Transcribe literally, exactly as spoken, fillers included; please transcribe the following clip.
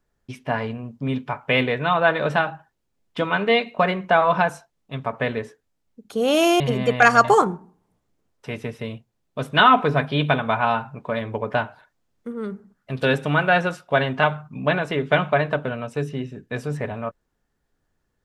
y está en mil papeles. No, dale, o sea, yo mandé cuarenta hojas en papeles. ¿Qué? ¿De para Eh, Japón? sí, sí, sí. Pues no, pues aquí para la embajada en Co- en Bogotá. Ujú. Entonces tú mandas esos cuarenta, bueno, sí, fueron cuarenta pero no sé si eso será normal.